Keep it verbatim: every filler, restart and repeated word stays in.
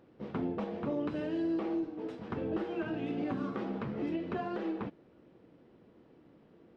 Con él en una línea directa.